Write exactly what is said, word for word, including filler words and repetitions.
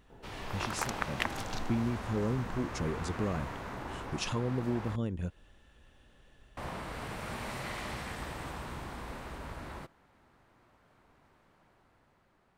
As she sat there, beneath her own portrait as a bride, which hung on the wall behind her,